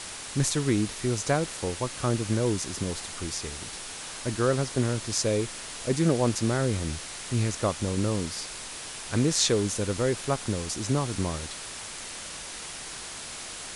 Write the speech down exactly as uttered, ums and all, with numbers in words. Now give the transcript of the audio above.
Mister Reed feels doubtful what kind of nose is most appreciated. A girl has been heard to say, "I do not want to marry him, he has got no nose." And this shows that a very flat nose is not admired.